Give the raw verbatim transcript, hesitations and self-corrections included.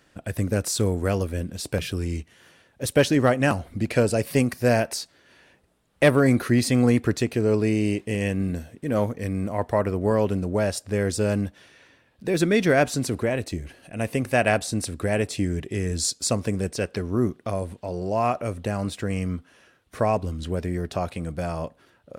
I think that's so relevant, especially, especially right now, because I think that ever increasingly, particularly in, you know, in our part of the world, in the West, there's an there's a major absence of gratitude. And I think that absence of gratitude is something that's at the root of a lot of downstream problems, whether you're talking about